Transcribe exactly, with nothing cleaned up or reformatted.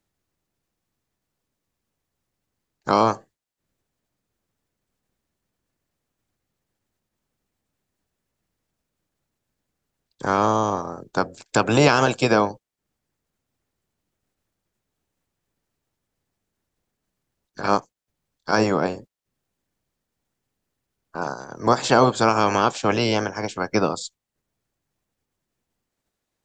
اه. اه، طب طب ليه عمل كده اهو؟ اه. ايوه ايوه. آه. وحشه قوي بصراحه، ما اعرفش هو ليه يعمل حاجه شبه كده اصلا.